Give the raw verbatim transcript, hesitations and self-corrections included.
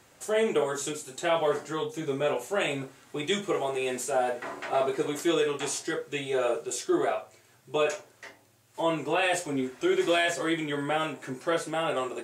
Frame doors, since the towel bar is drilled through the metal frame, we do put them on the inside uh, because we feel it'll just strip the, uh, the screw out. But on glass, when you through the glass or even you're mounted, compressed mounted onto the